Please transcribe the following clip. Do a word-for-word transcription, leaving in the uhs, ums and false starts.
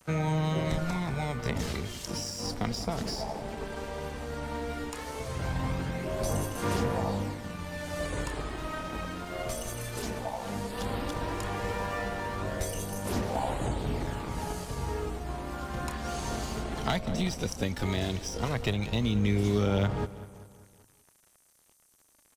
Well, damn, this kind of sucks. I could use the thing command because I'm not getting any new uh